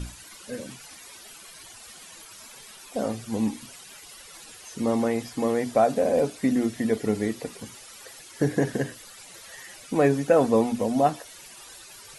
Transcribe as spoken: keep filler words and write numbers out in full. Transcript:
É. Não, mam- se mamãe, se mamãe paga, o filho, o filho aproveita, pô. Mas então, vamos, vamos marcar.